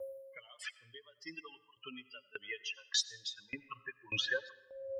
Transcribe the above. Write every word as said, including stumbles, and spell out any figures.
Kraft també va tindre l'oportunitat de viatjar extensament per fer concerts